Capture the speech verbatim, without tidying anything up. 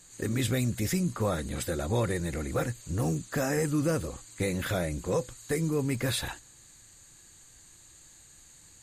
En mis veinticinco años de labor en el olivar, nunca he dudado que en Jaén Coop tengo mi casa.